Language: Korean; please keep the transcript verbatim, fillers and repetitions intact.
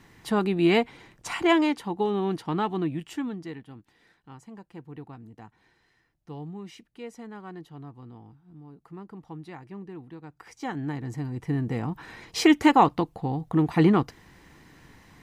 하기 위해 차량에 적어놓은 전화번호 유출 문제를 좀 생각해 보려고 합니다. 너무 쉽게 새나가는 전화번호, 뭐 그만큼 범죄 악용될 우려가 크지 않나 이런 생각이 드는데요. 실태가 어떻고 그런 관리는 어떻게?